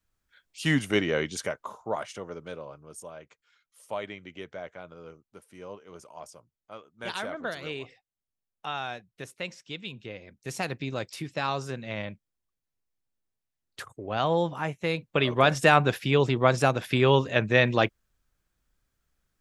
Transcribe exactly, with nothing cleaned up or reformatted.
huge video. He just got crushed over the middle and was like fighting to get back onto the, the field. It was awesome. Uh, yeah, I remember a uh this Thanksgiving game. This had to be like two thousand twelve, I think. But he okay. runs down the field. He runs down the field, and then like